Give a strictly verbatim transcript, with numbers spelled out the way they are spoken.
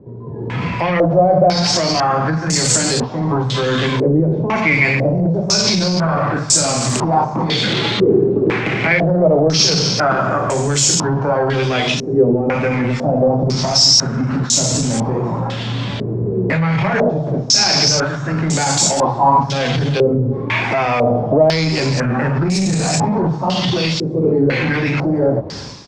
On our drive back from uh, visiting a friend in Chambersburg, and we were talking, and he just let me know about this um, philosophy. I heard about a worship, uh, a worship group that I really liked. You know, a lot of them were just kind of going through the process of deconstructing their faith. And my heart just was sad because I was just thinking back to all the songs that I heard them uh, write and, and, and lead. And I think there was some place that would be really clear